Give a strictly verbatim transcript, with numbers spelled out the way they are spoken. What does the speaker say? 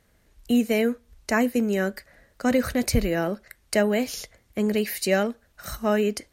Iddew, daufiniog, goruwchnaturiol, dywyll, enghreifftiol, choed,